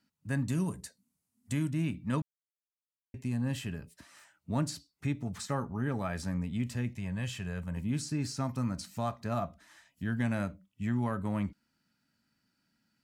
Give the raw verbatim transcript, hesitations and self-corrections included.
then do it. Do deed. Nobody take the initiative. Once people start realizing that you take the initiative, and if you see something that's fucked up, you're gonna, you are going